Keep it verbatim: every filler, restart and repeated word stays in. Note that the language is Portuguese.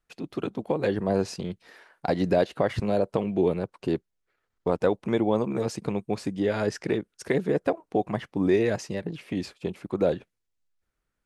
estrutura do colégio, mas assim, a didática eu acho que não era tão boa, né? Porque pô, até o primeiro ano eu me lembro assim que eu não conseguia escrever, escrever até um pouco, mas tipo, ler assim era difícil, tinha dificuldade.